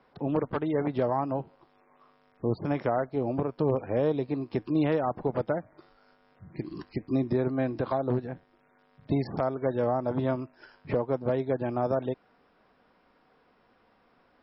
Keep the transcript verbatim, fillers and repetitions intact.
उम्र पड़ी, अभी जवान हो। तो उसने कहा कि उम्र तो है लेकिन कितनी है आपको पता है? कि, कितनी देर में इंतकाल हो जाए। तीस साल का जवान, अभी हम शौकत भाई का जनाजा ले